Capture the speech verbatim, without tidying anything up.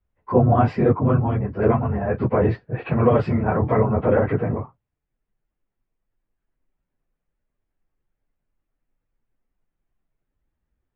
¿Cómo ha sido como el movimiento de la moneda de tu país? Es que me lo asignaron para una tarea que tengo.